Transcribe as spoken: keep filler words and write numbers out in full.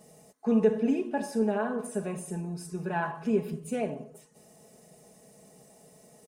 Cun dapli persunal savessen nus luvrar pli effizient.